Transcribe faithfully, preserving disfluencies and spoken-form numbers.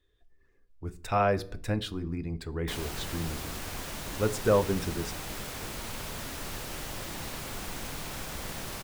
with ties potentially leading to racial extremism. Let's delve into this